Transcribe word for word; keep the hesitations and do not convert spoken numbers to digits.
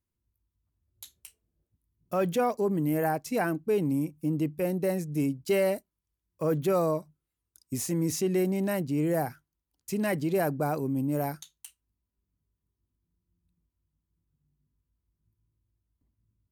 Ọjọ́ òmìnira tí à ń pè ní Independence Day jẹ́ ọjọ́ ìsinmisílé ní Nàìjíríà tí Nàìjíríà gba òmìnira.